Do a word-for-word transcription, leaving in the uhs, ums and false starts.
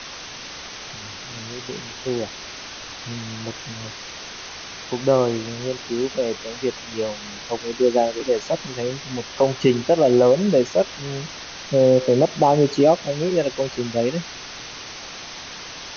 Mình nghĩ bị thua. Một cuộc đời nghiên cứu về tiếng Việt nhiều, không ấy đưa ra cái đề xuất như thế, một công trình rất là lớn, đề xuất ừ, phải mất bao nhiêu trí óc anh nghĩ ra là công trình đấy đấy.